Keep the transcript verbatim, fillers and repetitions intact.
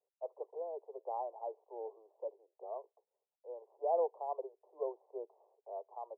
I'm comparing it to the guy in high school who said he dunked. In Seattle Comedy two oh six uh, comic